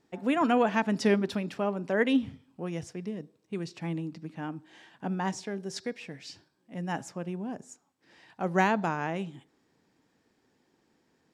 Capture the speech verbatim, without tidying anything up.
Like, we don't know what happened to him between twelve and thirty. Well, yes, we did. He was training to become a master of the scriptures, and that's what he was. A rabbi